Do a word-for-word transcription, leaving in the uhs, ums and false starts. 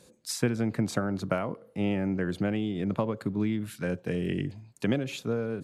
citizen concerns about, and there's many in the public who believe that they diminish the